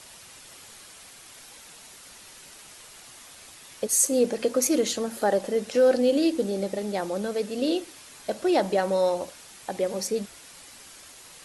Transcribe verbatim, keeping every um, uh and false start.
Eh sì, perché così riusciamo a fare tre giorni lì, quindi ne prendiamo nove di lì e poi abbiamo, abbiamo sei.